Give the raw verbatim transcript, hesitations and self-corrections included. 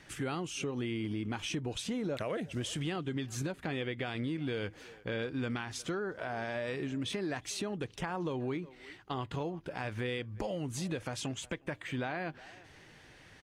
influence sur les, les marchés boursiers. Là. Ah oui? Je me souviens en deux mille dix-neuf, quand il avait gagné le, euh, le Master, euh, je me souviens l'action de Callaway, entre autres, avait bondi de façon spectaculaire.